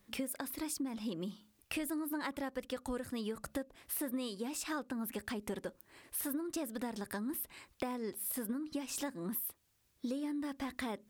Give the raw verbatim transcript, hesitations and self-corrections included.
Ko'z asrash malhami. Ko'zingizning atrofidagi qo'riqni yo'qotib, sizni yosh holatingizga qaytardi. Sizning jazbidorligingiz dal sizning yoshligingiz. Leanda faqat